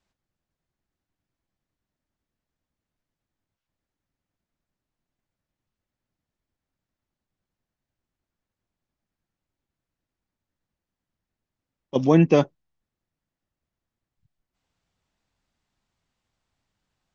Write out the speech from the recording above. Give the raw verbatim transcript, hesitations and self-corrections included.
طب وانت؟